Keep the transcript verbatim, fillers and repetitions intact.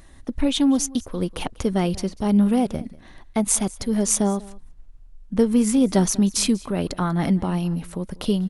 The Persian was equally captivated by Noureddin, and said to herself, "The vizier does me too great honor in buying me for the king,